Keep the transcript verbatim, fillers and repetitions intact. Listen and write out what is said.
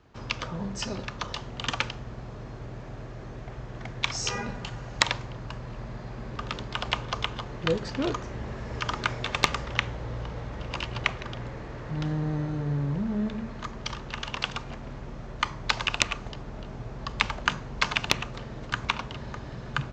contact set. Looks good. Mm-hmm.